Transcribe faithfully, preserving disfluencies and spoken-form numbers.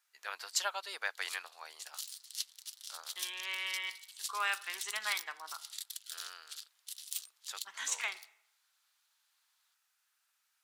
でもどちらかといえばやっぱ犬の方がいいな。うん。えー、そこはやっぱ譲れないんだまだ。うん。ちょっと。まあ、確かに。